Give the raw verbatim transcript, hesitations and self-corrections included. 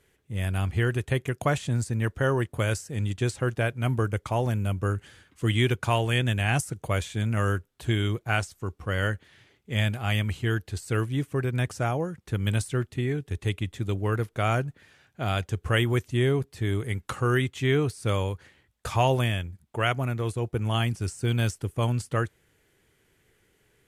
And I'm here to take your questions and your prayer requests. And you just heard that number, the call-in number, for you to call in and ask a question or to ask for prayer. And I am here to serve you for the next hour, to minister to you, to take you to the Word of God, uh, to pray with you, to encourage you. So call in, grab one of those open lines as soon as the phone starts